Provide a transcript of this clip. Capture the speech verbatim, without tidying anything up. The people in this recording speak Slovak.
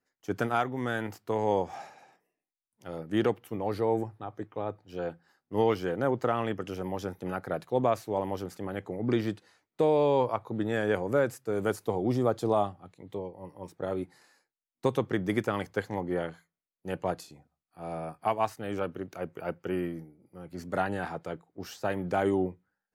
Čiže ten argument toho výrobcu nožov napríklad, že nôž je neutrálny, pretože môžem s tým nakrájať klobásu, ale môžem s tým aj niekomu ublížiť, to akoby nie je jeho vec, to je vec toho užívateľa, akým to on, on spraví. Toto pri digitálnych technológiách neplatí. A, a vlastne už aj pri, aj, aj pri nejakých zbraniach a tak už sa im dajú